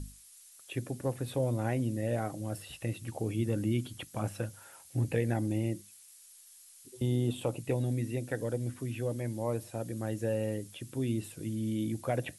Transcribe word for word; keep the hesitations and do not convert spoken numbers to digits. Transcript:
tipo professor online, né? Uma assistência de corrida ali que te passa um treinamento. E só que tem um nomezinho que agora me fugiu a memória, sabe? Mas é tipo isso. E, e o cara te